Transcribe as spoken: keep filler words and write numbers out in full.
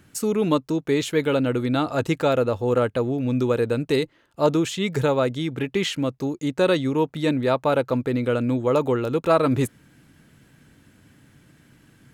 ಮೈಸೂರು ಮತ್ತು ಪೇಶ್ವೆಗಳ ನಡುವಿನ ಅಧಿಕಾರದ ಹೋರಾಟವು ಮುಂದುವರೆದಂತೆ, ಅದು ಶೀಘ್ರವಾಗಿ ಬ್ರಿಟಿಷ್ ಮತ್ತು ಇತರ ಯುರೋಪಿಯನ್ ವ್ಯಾಪಾರ ಕಂಪನಿಗಳನ್ನು ಒಳಗೊಳ್ಳಲು ಪ್ರಾರಂಭಿಸಿತು.